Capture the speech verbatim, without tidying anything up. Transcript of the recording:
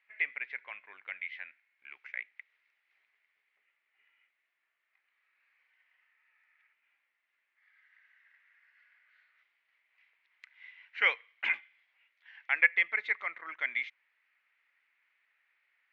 temperature control condition look like. So under temperature control condition,